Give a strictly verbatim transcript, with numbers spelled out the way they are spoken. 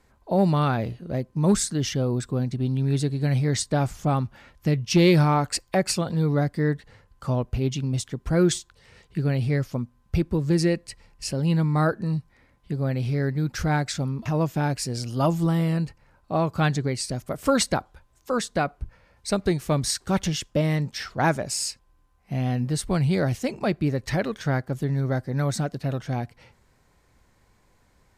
oh my, like most of the show is going to be new music. You're going to hear stuff from the Jayhawks' excellent new record called Paging Mister Proust. You're going to hear from Papal Visit, Selena Martin. You're going to hear new tracks from Halifax's Loveland, all kinds of great stuff. But first up, first up, something from Scottish band Travis. And this one here, I think might be the title track of their new record. No, it's not the title track.